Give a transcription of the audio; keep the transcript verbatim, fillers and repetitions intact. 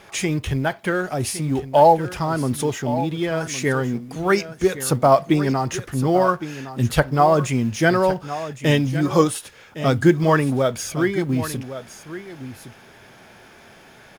Chain Connector. I see you all the time on social media, sharing great bits about being an entrepreneur and technology in general. And you host uh, Good Morning Web three. We